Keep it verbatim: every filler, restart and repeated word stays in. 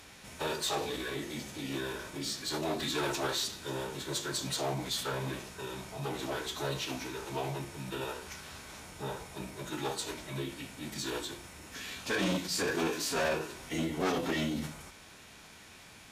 Uh, totally, yeah. He, he, uh, he's, he's a well-deserved rest. Uh, he's going to spend some time with his family. Um, I know he's away with his grandchildren at the moment, and, uh, uh, and, and good luck to him, and he, he, he deserves it. Jenny said that uh, he will be